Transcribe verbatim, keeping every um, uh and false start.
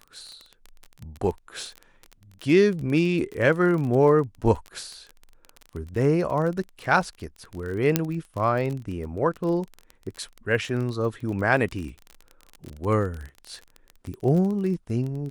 books, books. Give me ever more books, for they are the caskets wherein we find the immortal expressions of humanity. Words, the only things